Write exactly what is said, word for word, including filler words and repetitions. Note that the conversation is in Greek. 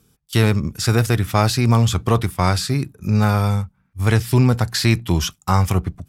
και σε δεύτερη φάση ή μάλλον σε πρώτη φάση να βρεθούν μεταξύ τους άνθρωποι που